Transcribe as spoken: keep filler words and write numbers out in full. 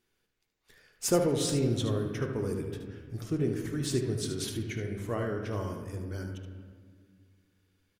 Several scenes are interpolated, including three sequences featuring Friar John in Ment.